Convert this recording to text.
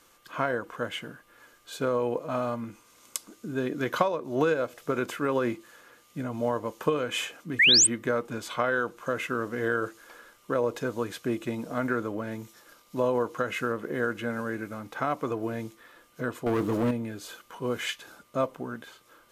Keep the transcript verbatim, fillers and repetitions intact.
higher pressure. So um, they, they call it lift, but it's really, you know, more of a push, because you've got this higher pressure of air, relatively speaking, under the wing, lower pressure of air generated on top of the wing. Therefore, the wing is pushed upwards